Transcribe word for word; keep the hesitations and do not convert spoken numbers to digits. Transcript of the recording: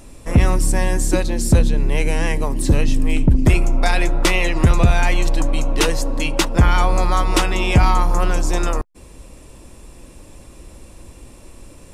You know what I'm saying? Such and such a nigga ain't gon' touch me. Big body bench, remember I used to be dusty. Now I want my money, all hunters in the